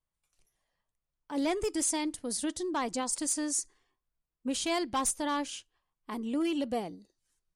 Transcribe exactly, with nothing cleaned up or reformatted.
A lengthy dissent was written by Justices Michel Bastarache and Louis Lebel.